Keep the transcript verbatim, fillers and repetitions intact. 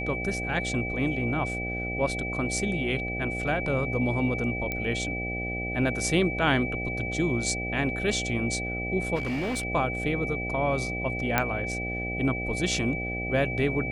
of this action plainly enough was to conciliate and flatter the Mohammedan population, and at the same time to put the Jews and Christians, who for the most part favor the cause of the Allies, in a position where they would